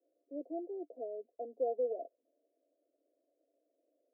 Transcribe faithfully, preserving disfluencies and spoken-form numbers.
You turned to the carriage and drove away.